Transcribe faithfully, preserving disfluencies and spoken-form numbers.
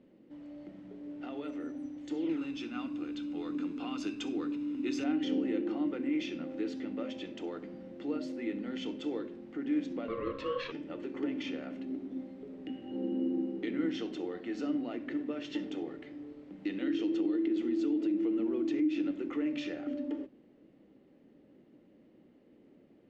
However, total engine output, or composite torque, is actually a combination of this combustion torque plus the inertial torque produced by the rotation of the crankshaft. Inertial torque is unlike combustion torque. Inertial torque is resulting from the rotation of the crankshaft.